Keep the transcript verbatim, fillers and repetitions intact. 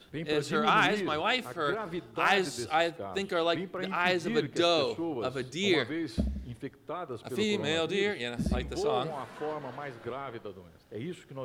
as her eyes. My wife, her eyes, I think, are like the eyes of a doe, of a deer, a female deer, yeah, like the song.